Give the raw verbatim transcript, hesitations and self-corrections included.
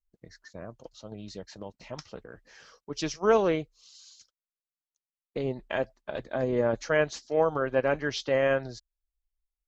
example. So I'm going to use the X M L templater, which is really in a, a, a transformer that understands